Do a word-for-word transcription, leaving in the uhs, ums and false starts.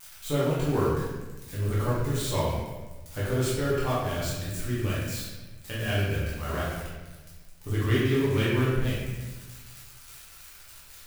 So I went to work, and with a carpenter's saw, I cut a spare topmast into three lengths and added them to my raft, with a great deal of labor and pain.